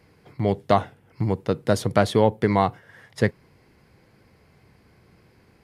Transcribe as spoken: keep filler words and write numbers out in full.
mutta, mutta tässä on päässyt oppimaan. Se